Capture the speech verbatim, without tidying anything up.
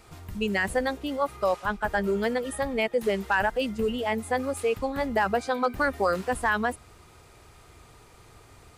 Binasa ng King of Talk ang katanungan ng isang netizen para kay Julian San Jose kung handa ba siyang mag-perform kasama